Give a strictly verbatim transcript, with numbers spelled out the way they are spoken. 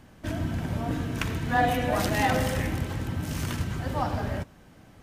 Ready for that.